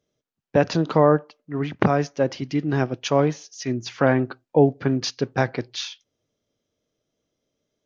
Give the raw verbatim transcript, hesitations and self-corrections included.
Bettencourt replies that he didn't have a choice since Frank "opened the package".